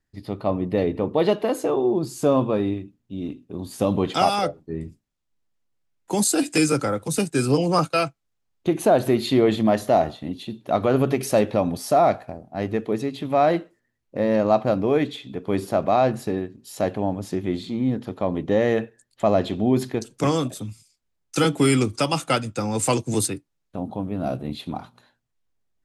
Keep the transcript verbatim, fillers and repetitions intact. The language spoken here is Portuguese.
de trocar uma ideia. Então pode até ser o samba aí, e o samba de Ah, pagode aí. O com certeza, cara, com certeza. Vamos marcar. que que você acha da gente ir hoje mais tarde? A gente, agora eu vou ter que sair para almoçar, cara. Aí depois a gente vai é, lá pra noite, depois do trabalho, você sai tomar uma cervejinha, trocar uma ideia, falar de música. O que que você Pronto, acha? tranquilo. Tá marcado então. Eu falo com você. Então, combinado, a gente marca.